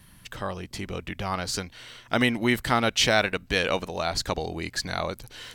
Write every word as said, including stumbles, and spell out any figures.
Carly Thibault Dudonis. And I mean, we've kind of chatted a bit over the last couple of weeks now.